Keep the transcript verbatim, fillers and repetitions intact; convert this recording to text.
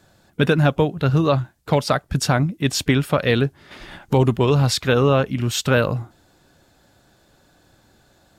med den her bog, der hedder kort sagt Petanque, et spil for alle, hvor du både har skrevet og illustreret.